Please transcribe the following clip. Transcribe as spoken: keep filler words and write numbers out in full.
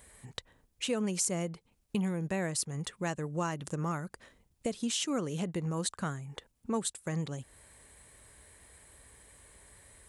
She only said, in her embarrassment rather wide of the mark, that he surely had been most kind, most friendly.